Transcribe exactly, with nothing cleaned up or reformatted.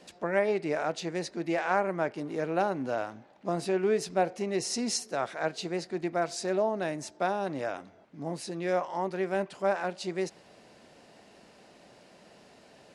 Brady, arcivescovo di Armagh in Irlanda, Monsieur Luis Martinez Sistach, arcivescovo di Barcelona in Spagna, Monseigneur André ventitré, arcivescovo